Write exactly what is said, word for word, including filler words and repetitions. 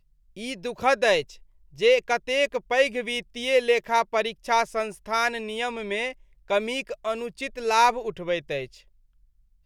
ई दुखद अछि जे कतेक पैघ वित्तीय लेखापरीक्षा संस्थान नियममे कमीक अनुचित लाभ उठबैत अछि।